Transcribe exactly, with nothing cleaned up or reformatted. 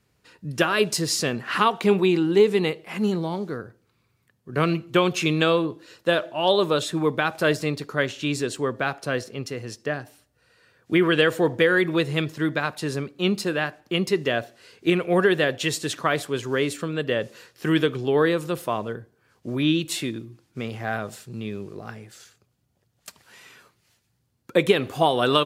died to sin. How can we live in it any longer? Don't, don't you know that all of us who were baptized into Christ Jesus were baptized into his death? We were therefore buried with him through baptism into that into death, in order that just as Christ was raised from the dead through the glory of the Father, we too may have new life. Again, Paul, I love